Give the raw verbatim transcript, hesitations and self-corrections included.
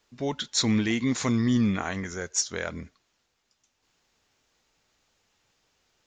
U-Boot zum Legen von Minen eingesetzt werden.